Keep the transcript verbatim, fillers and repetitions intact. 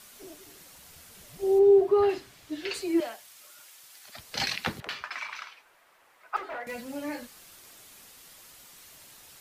Oh, guys, did you see that? I'm sorry, guys. I'm gonna have.